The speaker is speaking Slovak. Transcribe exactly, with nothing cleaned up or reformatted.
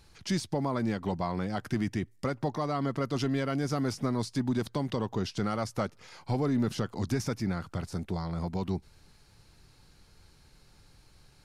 či spomalenia globálnej aktivity. Predpokladáme, pretože miera nezamestnanosti bude v tomto roku ešte narastať. Hovoríme však o desatinách percentuálneho bodu.